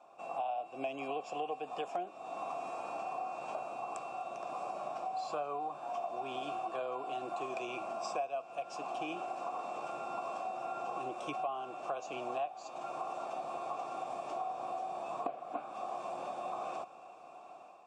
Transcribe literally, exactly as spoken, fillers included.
Uh, the menu looks a little bit different. So we go into the setup exit key and keep on pressing next.